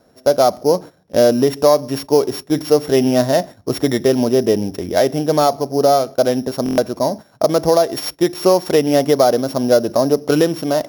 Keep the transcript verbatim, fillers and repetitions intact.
तक आपको list of जिसको स्किज़ोफ्रेनिया है उसकी डिटेल मुझे देनी चाहिए। आई थिंक मैं आपको पूरा करंट समझा चुका हूँ। अब मैं थोड़ा स्किज़ोफ्रेनिया के बारे में समझा देता हूँ जो प्रीलिम्स में